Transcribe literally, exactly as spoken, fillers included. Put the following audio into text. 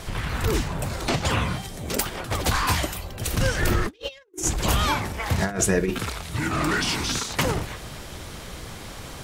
That's heavy. Delicious.